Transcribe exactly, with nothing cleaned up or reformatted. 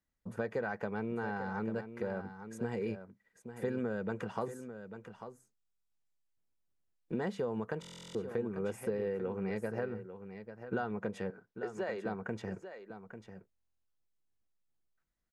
فاكر كمان عندك اسمها ايه، فيلم بنك الحظ. ماشي، هو ما كانش حلو الفيلم بس الأغنية كانت حلوة. لا ما كانش حلو. ازاي؟ لا ما كانش حلو.